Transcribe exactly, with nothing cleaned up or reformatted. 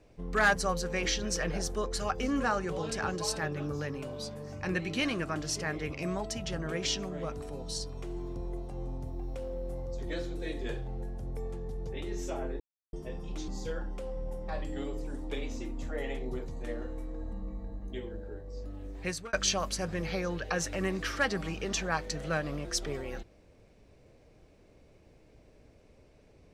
Brad's observations and his books are invaluable to understanding millennials and the beginning of understanding a multi-generational workforce. So guess what they did? They decided that each cert had to go through basic training with their new recruits. His workshops have been hailed as an incredibly interactive learning experience.